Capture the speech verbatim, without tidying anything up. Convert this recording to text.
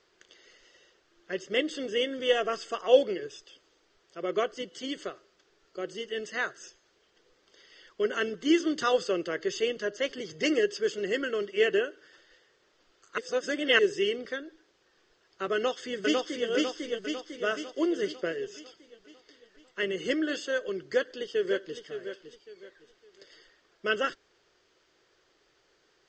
Als Menschen sehen wir, was vor Augen ist. Aber Gott sieht tiefer. Gott sieht ins Herz. Und an diesem Taufsonntag geschehen tatsächlich Dinge zwischen Himmel und Erde, was wir sehen können, aber noch viel wichtiger, wichtiger, wichtiger was unsichtbar ist. Eine himmlische und göttliche Wirklichkeit. Man sagt,